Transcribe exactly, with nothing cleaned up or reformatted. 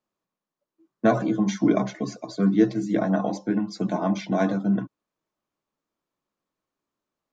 Nach ihrem Schulabschluss absolvierte sie eine Ausbildung zur Darmschneiderin.